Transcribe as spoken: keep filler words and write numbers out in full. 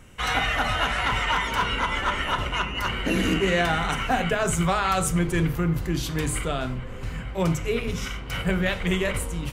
Ja, das war's mit den fünf Geschwistern. Und ich werde mir jetzt die